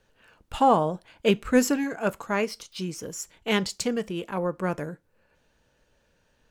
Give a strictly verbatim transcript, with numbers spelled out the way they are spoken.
Paul, a prisoner of Christ Jesus, and Timothy, our brother,